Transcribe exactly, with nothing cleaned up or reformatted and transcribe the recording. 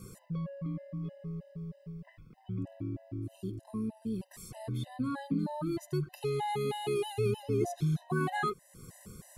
The only exception I know is the case when I'm